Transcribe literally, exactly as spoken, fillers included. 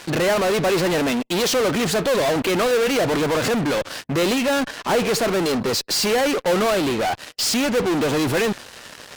Real Madrid, Paris Saint-Germain. Y eso lo eclipsa todo, aunque no debería, porque por ejemplo, de Liga hay que estar pendientes. Si hay o no hay Liga. Siete puntos de diferencia.